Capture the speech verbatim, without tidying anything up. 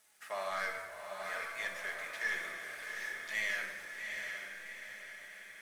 five, uh, N fifty-two, and